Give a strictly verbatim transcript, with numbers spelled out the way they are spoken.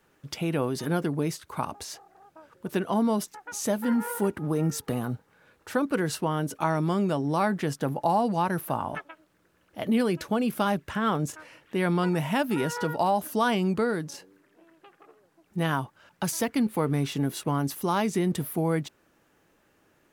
potatoes, and other waste crops. With an almost seven-foot wingspan, trumpeter swans are among the largest of all waterfowl. At nearly twenty-five pounds, they are among the heaviest of all flying birds. Now, a second formation of swans flies in to forage.